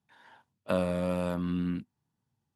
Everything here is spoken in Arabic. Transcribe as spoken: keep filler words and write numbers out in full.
آمم